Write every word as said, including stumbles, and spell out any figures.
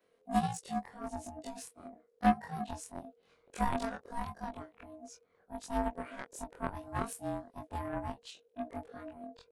These two causes induced them, unconsciously, to adopt political doctrines which they would perhaps support like Lassale if they were rich and preponderant.